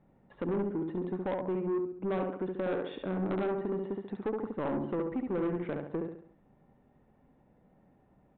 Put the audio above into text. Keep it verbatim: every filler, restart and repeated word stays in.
some input into what they would like research um, around tinnitus to focus on. So if people are interested,